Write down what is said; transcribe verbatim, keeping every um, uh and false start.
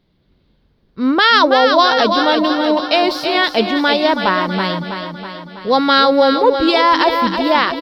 Ma wɔwɔ adwuma no mu esua adwumayɛ baanan. Wɔma wɔn mu bia afidie a